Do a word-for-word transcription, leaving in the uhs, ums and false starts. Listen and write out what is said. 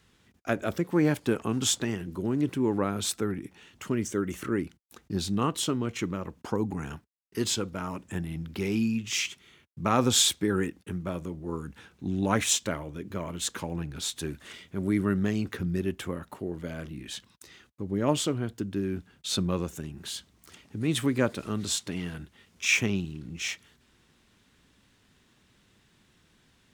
I, I think we have to understand going into Arise twenty thirty-three is not so much about a program. It's about an engaged, by the Spirit and by the Word, lifestyle that God is calling us to. And we remain committed to our core values. But we also have to do some other things. It means we got to understand change.